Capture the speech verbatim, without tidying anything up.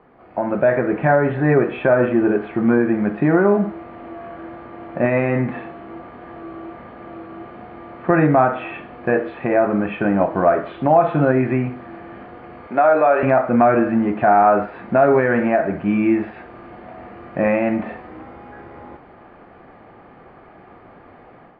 on the back of the carriage there, which shows you that it's removing material, and pretty much that's how the machining operates. Nice and easy, no loading up the motors in your cars, no wearing out the gears, and